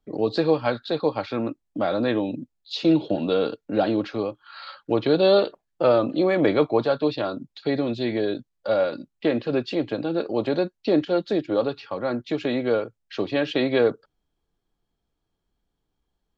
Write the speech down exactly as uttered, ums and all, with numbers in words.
我最后还最后还是买了那种轻混的燃油车。我觉得，呃，因为每个国家都想推动这个呃电车的进程，但是我觉得电车最主要的挑战就是一个，首先是一个